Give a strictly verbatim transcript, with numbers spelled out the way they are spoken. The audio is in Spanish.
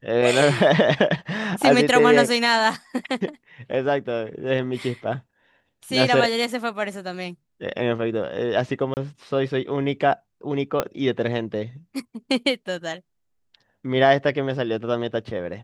Eh, no- Sin mis Así te traumas no diría. soy nada. Exacto, es mi chispa. Sí, No la sé, mayoría se fue por eso también. eh, en efecto, eh, así como soy, soy única, único y detergente. Total. Mira esta que me salió, esta también está chévere.